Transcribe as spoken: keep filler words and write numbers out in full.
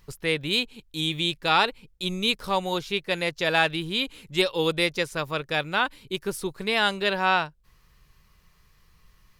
दोस्तै दी ईवी कार इन्नी खमोशी कन्नै चला दी ही जे ओह्दे च सफर करना इक सुखने आंह्‌गर हा।